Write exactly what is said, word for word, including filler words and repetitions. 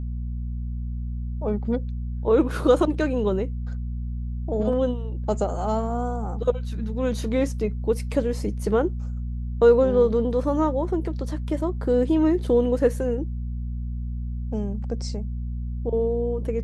얼굴? 얼굴과 성격인 거네. 어, 몸은 맞아. 아, 너를 죽- 누구를 죽일 수도 있고 지켜줄 수 있지만 얼굴도 응, 눈도 선하고 성격도 착해서 그 힘을 좋은 곳에 쓰는. 응, 그치. 오 되게